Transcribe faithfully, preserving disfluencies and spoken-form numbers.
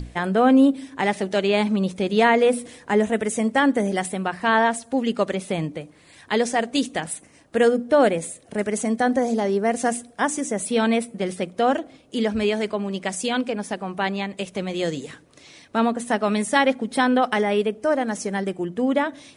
Andoni, a las autoridades ministeriales, a los representantes de las embajadas, público presente, a los artistas, productores, representantes de las diversas asociaciones del sector y los medios de comunicación que nos acompañan este mediodía. Vamos a comenzar escuchando a la Directora Nacional de Cultura,